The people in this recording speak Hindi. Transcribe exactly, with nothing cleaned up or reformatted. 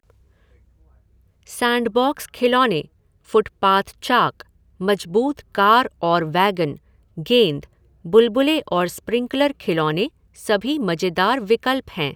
सैंडबॉक्स खिलौने, फ़ुटपाथ चाक, मजबूत कार और वैगन, गेंद, बुलबुले और स्प्रिंकलर खिलौने सभी मजेदार विकल्प हैं।